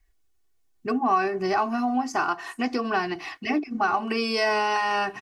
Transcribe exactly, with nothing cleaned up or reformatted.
Đúng rồi, thì ông không có sợ. Nói chung là nếu như mà ông đi à,